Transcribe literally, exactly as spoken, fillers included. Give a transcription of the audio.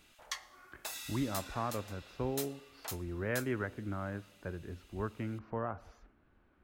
We are part of that soul, so we rarely recognize that it is working for us.